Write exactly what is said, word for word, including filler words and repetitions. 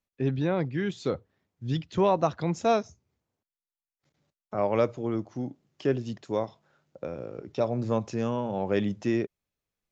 Eh bien, Gus, victoire d'Arkansas. Alors là, pour le coup, quelle victoire. Euh, quarante vingt et un, en réalité,